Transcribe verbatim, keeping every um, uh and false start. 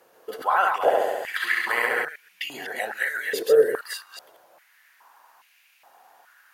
with wildlife, including bear, deer, and various birds.